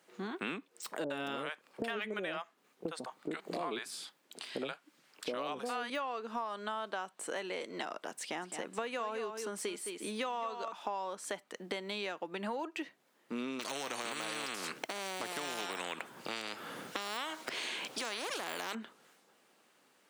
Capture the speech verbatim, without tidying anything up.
Mm. Mm. Uh, kan rekommendera. Testa. Gå Alice. Eller? Vad jag har nördat, eller nördat ska jag inte säga. Vad jag har gjort sen sist. Jag har sett den nya Robin Hood. Mm, åh, det har jag med gjort. Vad kan Robin Hood? Mm. Jag gillar den.